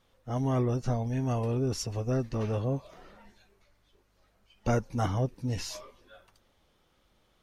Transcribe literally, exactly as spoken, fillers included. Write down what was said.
اما البته تمامی موارد استفاده از دادهها بدنهاد نیست.